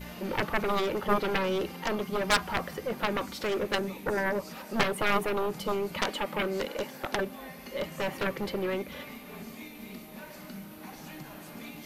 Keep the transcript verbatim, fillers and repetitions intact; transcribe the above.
I'll probably include in my end of year wrap ups if I'm up to date with them, or my series I need to catch up on if I if they're still continuing.